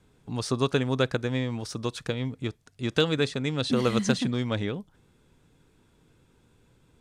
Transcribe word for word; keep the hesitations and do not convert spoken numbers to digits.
מוסדות הלימוד האקדמיים הם מוסדות שקיימים יותר מדי שנים מאשר לבצע שינוי מהיר.